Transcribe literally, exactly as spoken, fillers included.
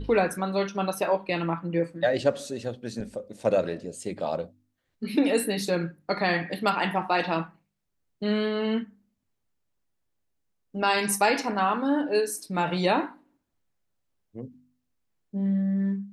cool. Als Mann sollte man das ja auch gerne machen dürfen. Ja, ich hab's, ich hab's ein bisschen ver- verdaddelt jetzt hier gerade. Ist nicht schlimm. Okay, ich mache einfach weiter. Mm, Mein zweiter Name ist Maria. Hm? Mm,